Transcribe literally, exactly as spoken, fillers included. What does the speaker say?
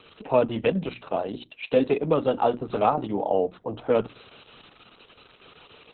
Opa die Wände streicht, stellt er immer sein altes Radio auf und hört